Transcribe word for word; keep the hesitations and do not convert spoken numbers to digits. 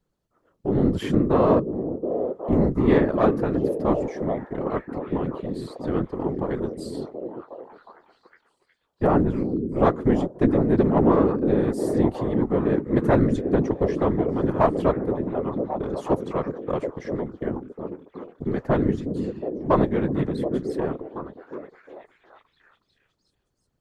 Onun dışında indie'ye alternatif tarz hoşuma gidiyor. Arctic Monkeys, Twenty One Pilots. Yani rock müzik de dinlerim ama e, sizinki gibi böyle metal müzikten çok hoşlanmıyorum. Hani hard rock da dinlemem. E, soft rock daha çok hoşuma gidiyor. Metal müzik bana göre değil açıkçası ya.